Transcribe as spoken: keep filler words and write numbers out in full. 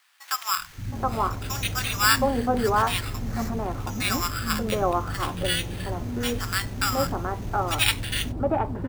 จังหวะจังหวะช่วงนี้พอดีว่าช่วงนี้พอดีว่าทางแผนกของคุณเบลอะค่ะเป็นแผนกที่ไม่สามารถเอ่อไม่ได้แอคทีฟ